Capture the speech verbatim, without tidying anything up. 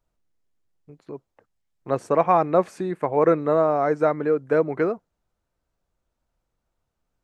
بالظبط. انا الصراحه عن نفسي في حوار ان انا عايز اعمل ايه قدام وكده،